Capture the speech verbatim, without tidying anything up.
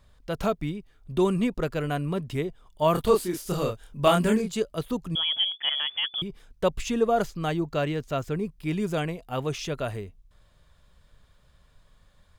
तथापि, दोन्ही प्रकरणांमध्ये ऑर्थोसिससह बांधणीचे अचूक नियोजन करण्यासाठी तपशीलवार स्नायू कार्य चाचणी केली जाणे आवश्यक आहे.